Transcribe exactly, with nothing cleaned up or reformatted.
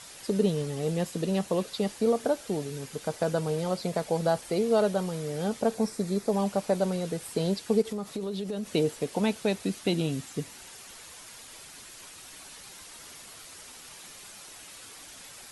Sobrinha, né? E minha sobrinha falou que tinha fila para tudo, né? Pro café da manhã ela tinha que acordar às seis horas da manhã para conseguir tomar um café da manhã decente, porque tinha uma fila gigantesca. Como é que foi a tua experiência?